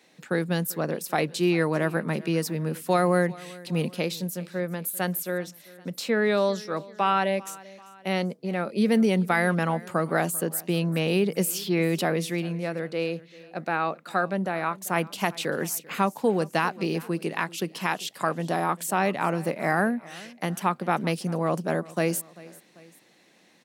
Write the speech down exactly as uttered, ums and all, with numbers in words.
improvements, whether it's five G or whatever it might be as we move forward, communications improvements, sensors, materials, robotics, and, you know, even the environmental progress that's being made is huge. I was reading the other day about carbon dioxide catchers. How cool would that be if we could actually catch carbon dioxide out of the air and talk about making the world a better place?